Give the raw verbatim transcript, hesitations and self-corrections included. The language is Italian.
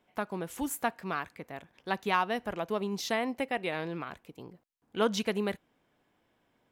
come full stack marketer, la chiave per la tua vincente carriera nel marketing. Logica di mercato.